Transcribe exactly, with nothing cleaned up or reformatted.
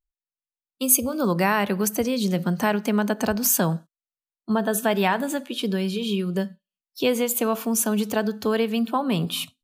Em segundo lugar, eu gostaria de levantar o tema da tradução, uma das variadas aptidões de Gilda, que exerceu a função de tradutora eventualmente,